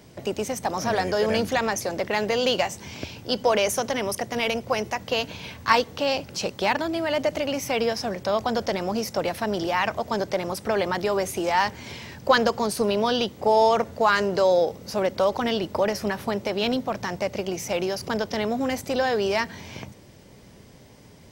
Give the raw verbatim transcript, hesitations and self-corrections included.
Estamos hablando de una inflamación de grandes ligas y por eso tenemos que tener en cuenta que hay que chequear los niveles de triglicéridos, sobre todo cuando tenemos historia familiar o cuando tenemos problemas de obesidad, cuando consumimos licor, cuando, sobre todo con el licor, es una fuente bien importante de triglicéridos, cuando tenemos un estilo de vida